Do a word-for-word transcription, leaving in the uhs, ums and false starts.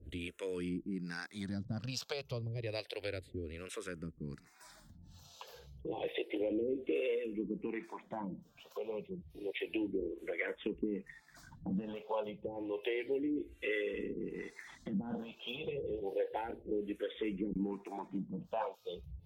di poi in, in realtà rispetto a magari ad altre operazioni. Non so se è d'accordo. No, effettivamente è un giocatore importante, su quello non c'è dubbio, un ragazzo che ha delle qualità notevoli e, e va a arricchire un reparto di per sé già molto molto importante